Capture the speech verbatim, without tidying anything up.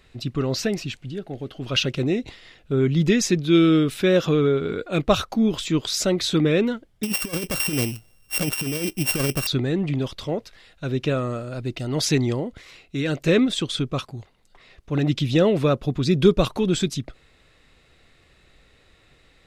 un petit peu l'enseigne, si je puis dire, qu'on retrouvera chaque année. Euh, l'idée, c'est de faire euh, un parcours sur cinq semaines, une soirée par semaine. Cinq semaines, une soirée par semaine, d'une heure trente, avec un, avec un enseignant et un thème sur ce parcours. Pour l'année qui vient, on va proposer deux parcours de ce type.